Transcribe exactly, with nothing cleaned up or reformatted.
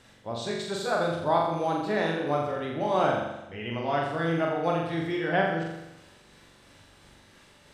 While six to sevens brought from one ten to one thirty-one. Medium and large frame number one and two feeder heifers